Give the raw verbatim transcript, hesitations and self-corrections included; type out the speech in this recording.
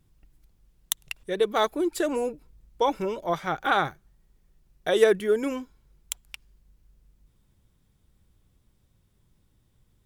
Yɛde baako nkyɛmu bɔ ho ɔha a ɛyɛ aduonum.